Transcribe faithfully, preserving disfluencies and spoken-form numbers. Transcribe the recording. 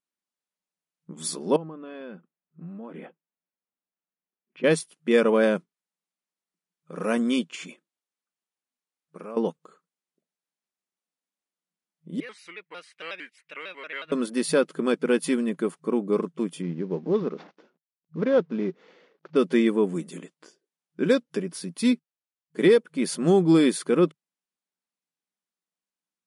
Взломанное море. Часть первая. Раничи. Пролог. Если поставить Тревора рядом с десятком оперативников круга ртути его возраста, вряд ли кто-то его выделит. Лет тридцати, крепкий, смуглый, с коротким